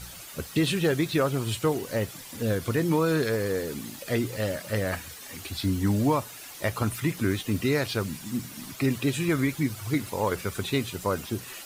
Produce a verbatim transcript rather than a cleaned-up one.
Og det synes jeg er vigtigt også at forstå, at øh, på den måde øh, er, er, er kan sige, jura af konfliktløsning, det er altså, det, det synes jeg virkelig vi helt får efter fortjeneste for altid.